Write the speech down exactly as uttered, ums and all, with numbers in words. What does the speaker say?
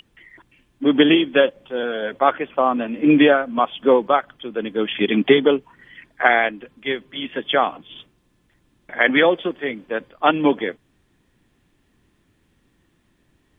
We believe that uh, Pakistan and India must go back to the negotiating table and give peace a chance. And we also think that UNMUGIP